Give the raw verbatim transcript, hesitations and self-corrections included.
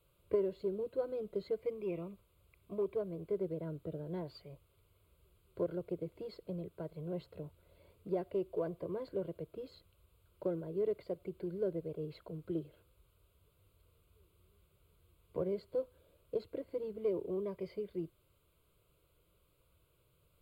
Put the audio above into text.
Pero si mutuamente se ofendieron, mutuamente deberán perdonarse, por lo que decís en el Padre Nuestro, ya que cuanto más lo repetís, con mayor exactitud lo deberéis cumplir. Por esto es preferible una que se irrita